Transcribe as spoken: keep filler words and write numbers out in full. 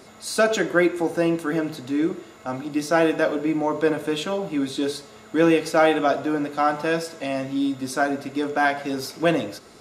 such a grateful thing for him to do. Um, he decided that would be more beneficial. He was just really excited about doing the contest, and he decided to give back his winnings.